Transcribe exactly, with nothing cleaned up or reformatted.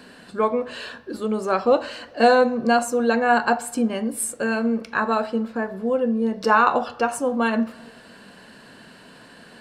Vloggen, so eine Sache, ähm, nach so langer Abstinenz. Ähm, aber auf jeden Fall wurde mir da auch das nochmal empfohlen.